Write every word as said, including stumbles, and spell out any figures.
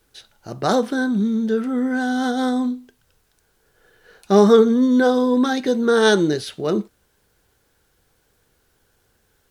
above and around. Oh no, my good man, this won't